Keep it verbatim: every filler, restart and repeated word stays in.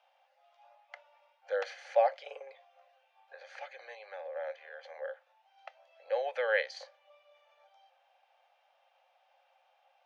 There's fucking... There's a fucking mini mill around here somewhere. I know there is.